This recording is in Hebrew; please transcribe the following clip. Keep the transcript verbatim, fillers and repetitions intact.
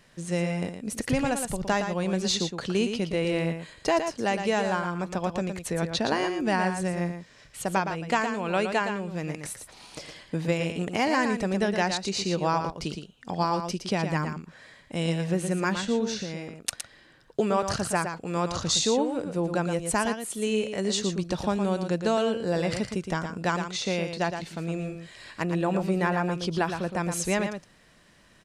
זה מסתכלים על הספורטאי ורואים איזשהו כלי כדי להגיע למטרות המקצועיות שלהם, ואז סבבה, הגענו או לא הגענו, ונקסט. ועם אלה אני תמיד הרגשתי שהיא רואה אותי, רואה אותי כאדם. וזה משהו שהוא מאוד חזק, הוא מאוד חשוב, והוא גם יצר אצלי איזשהו ביטחון מאוד גדול ללכת איתה, גם כשאת יודעת לפעמים אני לא מבינה למה היא קיבלה החלטה מסוימת.